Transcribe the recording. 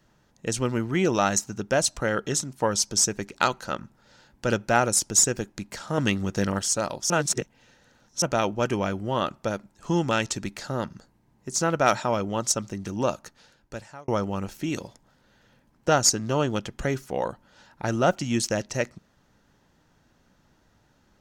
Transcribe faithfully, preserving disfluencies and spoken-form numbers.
is when we realize that the best prayer isn't for a specific outcome, but about a specific becoming within ourselves. It's not about what do I want, but who am I to become? It's not about how I want something to look, but how do I want to feel? Thus, in knowing what to pray for, I love to use that technique